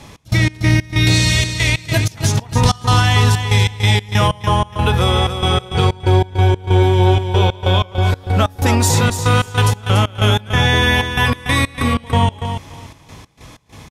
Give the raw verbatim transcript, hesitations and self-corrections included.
Nothing's